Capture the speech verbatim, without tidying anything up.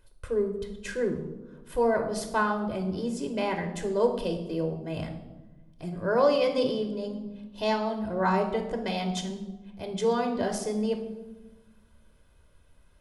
proved true, for it was found an easy matter to locate the old man. And early in the evening, Helen arrived at the mansion and joined us in the